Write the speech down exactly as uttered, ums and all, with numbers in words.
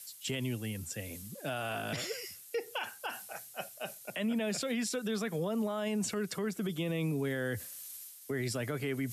It's genuinely insane. Uh, and, you know, so he's so there's like one line sort of towards the beginning where where he's like, okay, we